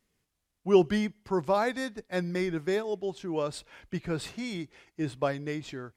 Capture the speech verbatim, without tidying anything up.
will be provided and made available to us because he is by nature